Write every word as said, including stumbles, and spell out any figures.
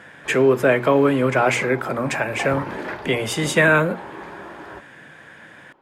食物在高温油炸时可能产生丙烯酰胺。